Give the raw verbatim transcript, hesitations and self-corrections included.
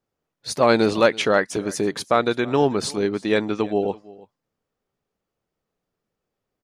Steiner's lecture activity expanded enormously with the end of the war.